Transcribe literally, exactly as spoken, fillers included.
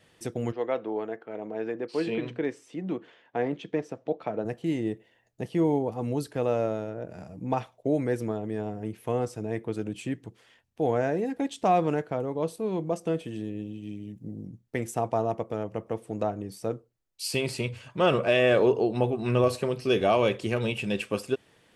como jogador, né, cara? Mas aí depois de de Sim. crescido, a gente pensa, pô, cara, não é que, não é que o, a música ela marcou mesmo a minha infância, né, e coisa do tipo. Pô, é inacreditável, né, cara? Eu gosto bastante de, de pensar para lá pra, pra aprofundar nisso, sabe? Sim, sim. Mano, é, o- o- uma- um negócio que é muito legal é que realmente, né, tipo, as trilhas